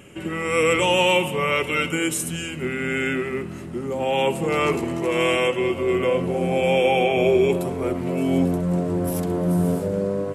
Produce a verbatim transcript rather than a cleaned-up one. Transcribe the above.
Que l'envers destinée, l'envers de la mort.